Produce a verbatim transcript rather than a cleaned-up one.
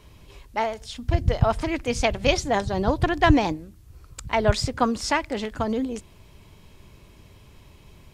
Ben, je peux offrir tes services dans un autre domaine. Alors, c'est comme ça que j'ai connu les